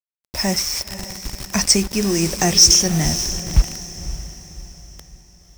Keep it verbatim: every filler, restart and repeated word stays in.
Peth at ei gilydd ers llynedd.